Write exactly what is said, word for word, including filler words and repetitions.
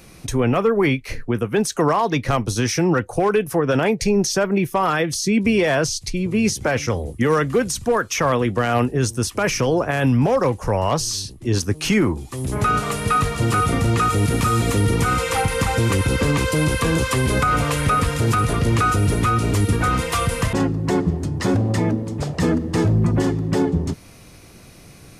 To another week with a Vince Guaraldi composition recorded for the nineteen seventy-five C B S T V special. You're a Good Sport, Charlie Brown is the special, and Motocross is the cue.